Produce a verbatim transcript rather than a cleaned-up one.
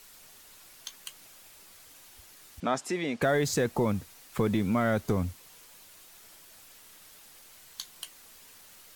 Na Steven carry second for the marathon.